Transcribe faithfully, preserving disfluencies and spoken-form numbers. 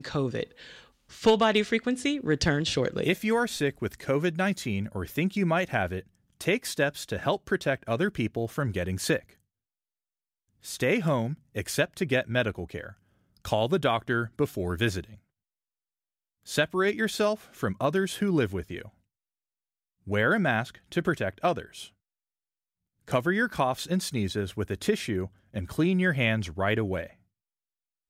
COVID. Full Body Frequency returns shortly. If you are sick with COVID nineteen or think you might have it, take steps to help protect other people from getting sick. Stay home except to get medical care. Call the doctor before visiting. Separate yourself from others who live with you. Wear a mask to protect others. Cover your coughs and sneezes with a tissue and clean your hands right away.